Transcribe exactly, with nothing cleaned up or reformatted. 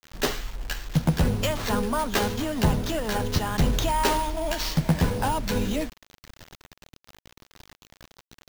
If I'ma love you like you love Johnny Cash, I'll be your